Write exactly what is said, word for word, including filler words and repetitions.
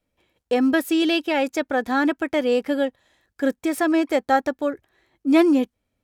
എംബസിയിലേക്ക് അയച്ച പ്രധാനപ്പെട്ട രേഖകൾ കൃത്യസമയത്ത് എത്താത്തപ്പോൾ ഞാൻ ഞെട്ടി.